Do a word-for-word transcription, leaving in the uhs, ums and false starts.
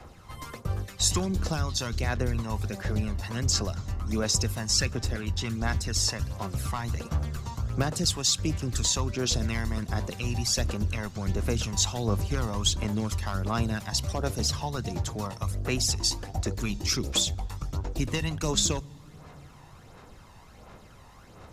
Storm clouds are gathering over the Korean peninsula, U S Defense Secretary Jim Mattis said on Friday. Mattis was speaking to soldiers and airmen at the eighty-second Airborne Division's Hall of Heroes in North Carolina as part of his holiday tour of bases to greet troops. He didn't go so